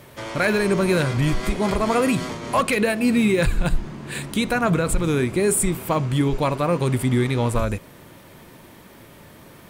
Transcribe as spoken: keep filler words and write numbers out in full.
Rider yang depan kita di tikungan pertama kali ini. Oke, dan ini dia. Kita nabrak siapa tuh tadi? Kayak si Fabio Quartararo kalau di video ini kalau nggak salah deh.